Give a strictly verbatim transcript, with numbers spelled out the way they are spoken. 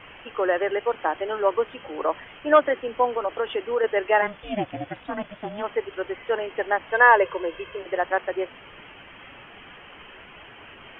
e averle portate in un luogo sicuro. Inoltre si impongono procedure per garantire che le persone bisognose di protezione internazionale come vittime della tratta di esseri